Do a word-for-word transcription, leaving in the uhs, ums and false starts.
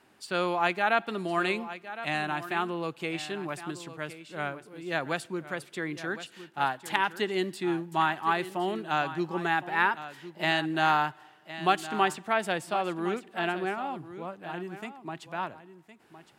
So I got up in the morning, so I up and the morning, I found the location, Westminster, the location Pres- uh, Westminster yeah, Westwood Presbyterian yeah, Church, Westwood Presbyterian uh, tapped Church, it into uh, my iPhone, into uh, my Google iPhone, Map app, uh, Google and, uh, and much uh, to my surprise, I saw the route, and I went, oh, what? I didn't think much about it.